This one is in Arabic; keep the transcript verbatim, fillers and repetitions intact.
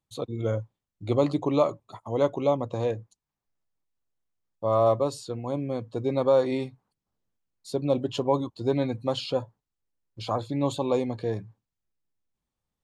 بس ال- الجبال دي كلها حواليها كلها متاهات. فبس المهم ابتدينا بقى ايه، سيبنا البيتش باجي وابتدينا نتمشى، مش عارفين نوصل لأي مكان.